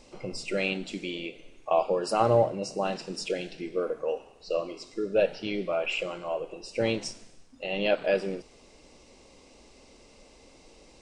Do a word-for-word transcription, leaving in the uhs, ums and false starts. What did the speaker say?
constrained to be uh, horizontal, and this line is constrained to be vertical. So let me just prove that to you by showing all the constraints. And yep, as we